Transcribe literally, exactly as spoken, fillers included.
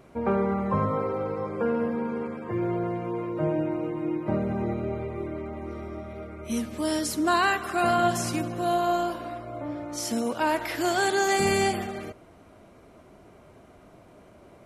It was my cross you bore, so I could live.